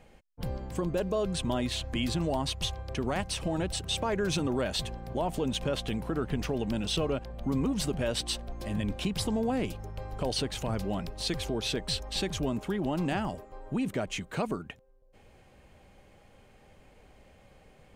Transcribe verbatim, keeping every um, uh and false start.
From bedbugs, mice, bees, and wasps, to rats, hornets, spiders, and the rest, Laughlin's Pest and Critter Control of Minnesota removes the pests and then keeps them away. Call six five one, six four six, six one three one now. We've got you covered.